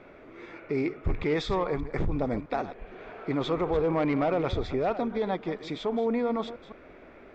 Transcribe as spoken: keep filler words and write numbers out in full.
y porque eso es, es fundamental. Y nosotros podemos animar a la sociedad también a que, si somos unidos nosotros,